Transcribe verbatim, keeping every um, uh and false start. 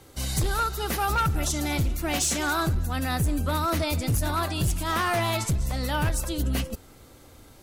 Took me from oppression and depression. When I was in bondage and so discouraged, the Lord stood with me.